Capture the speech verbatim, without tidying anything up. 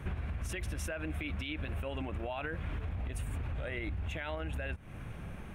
six to seven feet deep and fill them with water. It's a challenge that is